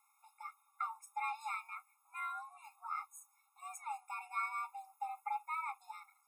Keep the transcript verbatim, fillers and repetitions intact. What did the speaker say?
australiana Naomi Watts es la encargada de interpretar a Diana.